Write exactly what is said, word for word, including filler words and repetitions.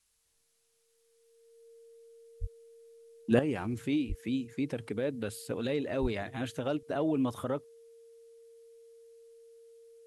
لا يا عم، في في في تركيبات بس قليل قوي يعني. انا اشتغلت اول ما اتخرجت